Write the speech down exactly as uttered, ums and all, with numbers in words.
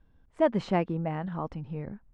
said the Shaggy Man, halting here.